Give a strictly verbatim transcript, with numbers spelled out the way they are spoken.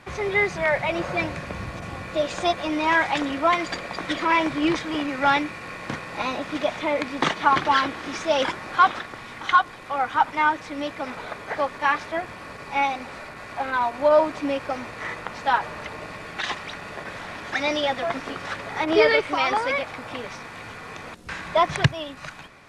Passengers or anything, they sit in there and you run behind, usually you run, and if you get tired you just hop on. You say hop, hop or hop now to make them go faster, and uh, whoa to make them stop. And any other, any other commands they get confused. That's what they